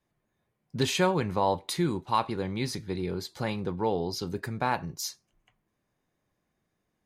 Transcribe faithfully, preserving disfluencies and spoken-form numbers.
The show involved two popular music videos playing the roles of the combatants.